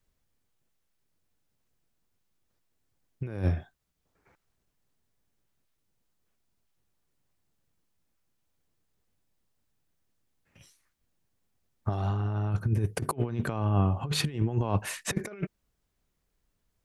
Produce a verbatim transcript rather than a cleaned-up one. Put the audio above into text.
네. 아 근데 듣고 보니까 확실히 뭔가 색다른